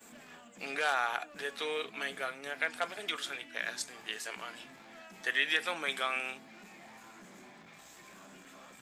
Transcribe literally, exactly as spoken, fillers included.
Enggak, dia tuh megangnya kan, kami kan jurusan I P S nih di S M A nih. Jadi dia tuh megang